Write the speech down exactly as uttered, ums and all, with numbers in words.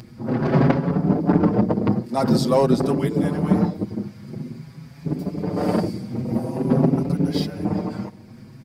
Not as loud as the wind anyway.